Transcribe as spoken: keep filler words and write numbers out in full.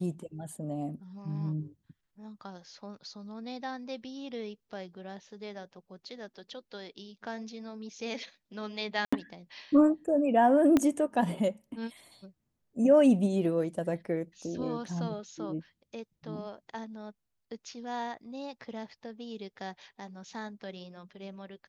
聞いてますね。うあん。あ、なんかそ、その値段でビール一杯グラスでだと、こっちだとちょっといい感じの店の値段みたいな。本当にラウンジとかで うん。良いビールをいただくっていうそう感そうそう。じ。えっね。と、あの、うちはね、クラフトビールか、あの、サントリーのプレモル